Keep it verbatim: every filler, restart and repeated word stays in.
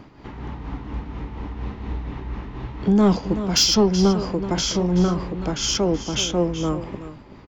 Нахуй пошел, нахуй пошел, нахуй пошел, пошел нахуй.